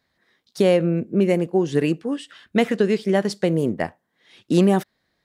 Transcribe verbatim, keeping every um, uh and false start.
και μηδενικούς ρήπους μέχρι το δύο χιλιάδες πενήντα. Είναι